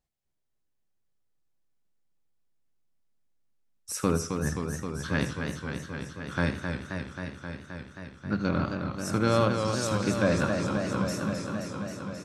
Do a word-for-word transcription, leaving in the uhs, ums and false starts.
そうですね。そうです。そうです。はい。はい。はい。はい。はい。はい。はい。はい。だから、それは避けたいなと思ってます。